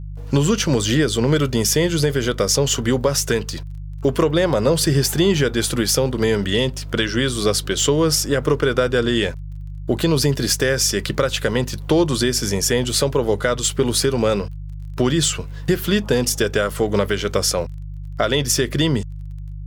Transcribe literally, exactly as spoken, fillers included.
Nos últimos dias, o número de incêndios em vegetação subiu bastante. O problema não se restringe à destruição do meio ambiente, prejuízos às pessoas e à propriedade alheia. O que nos entristece é que praticamente todos esses incêndios são provocados pelo ser humano. Por isso, reflita antes de atear fogo na vegetação. Além de ser crime,